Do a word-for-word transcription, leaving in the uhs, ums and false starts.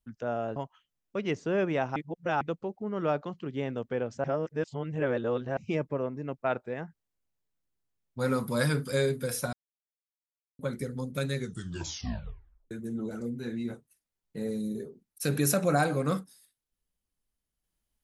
resultado. No, oye, eso de viajar, poco a poco uno lo va construyendo, pero ¿sabes de dónde reveló la guía por dónde uno parte, ¿ah? Bueno, puedes em- empezar cualquier montaña que tengas desde el lugar donde vivas. Eh, Se empieza por algo, ¿no?